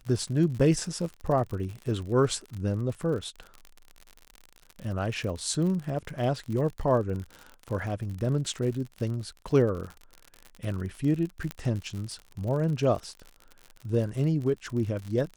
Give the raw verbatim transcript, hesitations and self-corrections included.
this new basis of property is worse than the first, and I shall soon have to ask your pardon for having demonstrated things clearer, and refuted pretensions more unjust than any which we have yet